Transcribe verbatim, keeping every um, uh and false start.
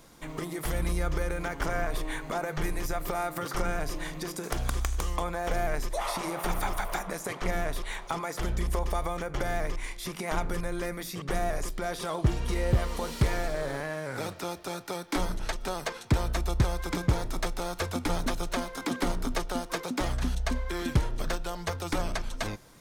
Bring your friend, I better not clash. By that business, I fly first class. Just to on that ass. She hit five, five, five, five, that's that cash. I might spend three, four, five on the bag. She can't hop in the lemon, she bad. Splash all week, yeah, that for gas. Da da da da da da da da da da da da da da da da da da da da da da da da da da da da da da da da da da da da da da da da da da da da da da da da da da da da da da da